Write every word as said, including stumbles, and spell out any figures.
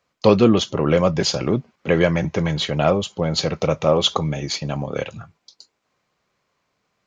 Todos los problemas de salud previamente mencionados pueden ser tratados con medicina moderna.